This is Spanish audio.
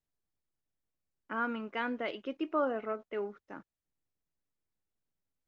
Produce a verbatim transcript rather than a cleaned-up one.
Ah, me encanta. ¿Y qué tipo de rock te gusta?